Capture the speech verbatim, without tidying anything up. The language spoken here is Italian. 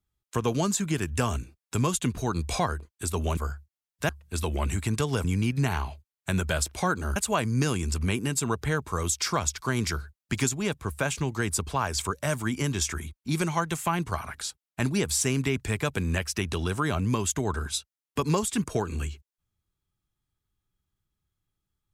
For the ones who get it done, the most important part is the one that is the one who can deliver you need now. And the best partner, that's why millions of maintenance and repair pros trust Grainger. Because we have professional-grade supplies for every industry, even hard-to-find products. And we have same-day pickup and next-day delivery on most orders. But most importantly,